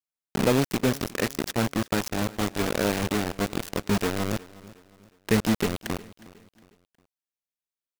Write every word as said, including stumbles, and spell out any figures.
Number sequence is X six one two five seven four zero L and date of birth is fourteen January twenty twenty-two.